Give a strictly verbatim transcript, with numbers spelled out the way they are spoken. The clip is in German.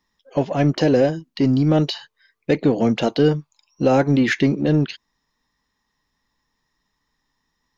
Auf einem Teller, den niemand weggeräumt hatte, lagen die stinkenden